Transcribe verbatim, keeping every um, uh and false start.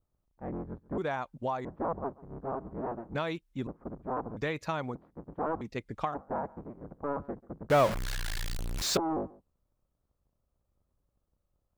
And you just do that while you're at night, you look for the job in the daytime, when you take the car back, you get perfect, go. So